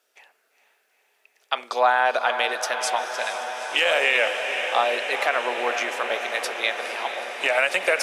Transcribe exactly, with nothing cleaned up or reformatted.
I'm glad I made it ten songs in. Yeah, yeah, yeah. Uh, it kind of rewards you for making it to the end of the album. Yeah, and I think that's